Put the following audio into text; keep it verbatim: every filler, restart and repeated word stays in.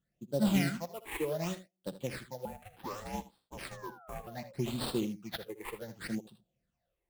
ti dà dell'informazione perché secondo me non è così semplice, perché siamo tutti